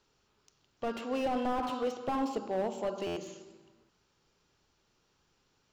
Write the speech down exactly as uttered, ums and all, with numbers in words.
But we are not responsible for this.